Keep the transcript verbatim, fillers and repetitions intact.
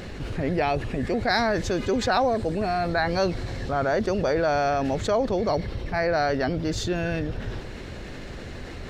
Hiện giờ thì chú Khá, chú Sáu cũng đang ngưng là để chuẩn bị là một số thủ tục hay là dặn chị